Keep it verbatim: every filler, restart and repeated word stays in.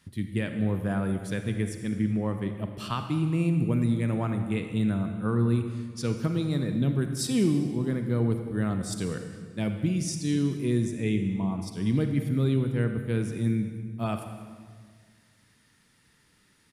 to get more value, because I think it's going to be more of a, a poppy name, one that you're going to want to get in on early. So coming in at number two, we're going to go with Breanna Stewart. Now, B. Stu is a monster. You might be familiar with her because in uh,